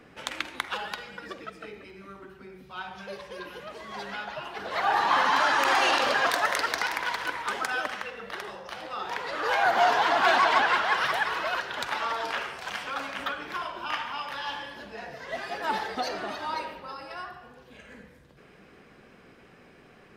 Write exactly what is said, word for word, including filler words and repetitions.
I think this could take anywhere between five minutes and two and a half hours. I'm going to have to take a pill. Hold on. Uh, show me, show me how, how, how bad is this? Take a bite, will ya?